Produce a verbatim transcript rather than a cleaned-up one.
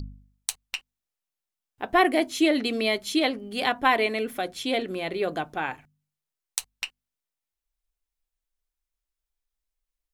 apar gachiel di mia achiel gi apar en eluf achiel mia ariyo gapar.